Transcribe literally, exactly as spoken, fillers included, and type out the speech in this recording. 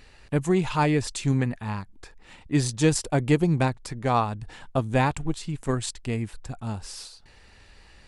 Every highest human act is just a giving back to God of that which He first gave to us.